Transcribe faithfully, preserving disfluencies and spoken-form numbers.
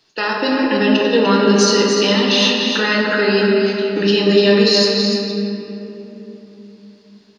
Verstappen eventually won the Spanish Grand Prix and became the youngest